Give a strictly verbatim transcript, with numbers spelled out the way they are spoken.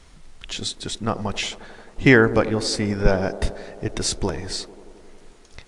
Just, just not much here, but you'll see that it displays.